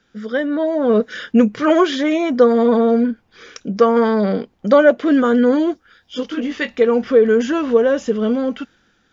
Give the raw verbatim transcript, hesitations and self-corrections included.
vraiment euh, nous plonger dans, dans, dans la peau de Manon, surtout du fait qu'elle emploie le jeu. Voilà, c'est vraiment tout.